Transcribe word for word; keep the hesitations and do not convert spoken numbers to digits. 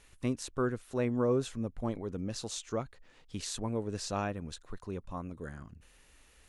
faint spurt of flame rose from the point where the missile struck. He swung over the side and was quickly upon the ground.